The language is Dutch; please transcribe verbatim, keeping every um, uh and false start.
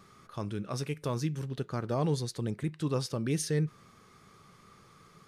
gaan doen. Als ik dan zie, bijvoorbeeld de Cardano's, als het dan in crypto, dat ze dan bezig zijn